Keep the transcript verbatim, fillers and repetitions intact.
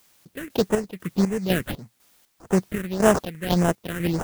Только-только купили дачу. В тот первый раз, когда мы отправились